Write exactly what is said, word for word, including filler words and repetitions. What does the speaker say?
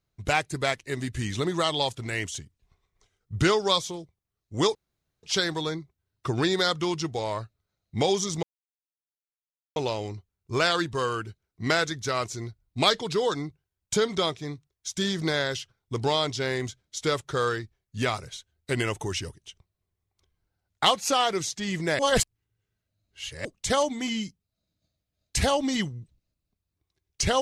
back-to-back M V Ps. Let me rattle off the names to you. Bill Russell, Wilt Chamberlain, Kareem Abdul-Jabbar, Moses Malone, Larry Bird, Magic Johnson, Michael Jordan, Tim Duncan, Steve Nash, LeBron James, Steph Curry, Giannis, and then, of course, Jokic. Outside of Steve Nash, tell me, tell me, tell